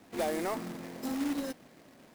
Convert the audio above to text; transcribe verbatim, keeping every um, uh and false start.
Yeah, you know?